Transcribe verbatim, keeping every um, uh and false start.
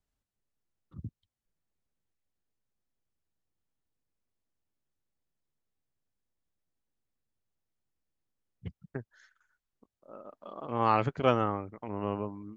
أنا على فكرة أنا أنا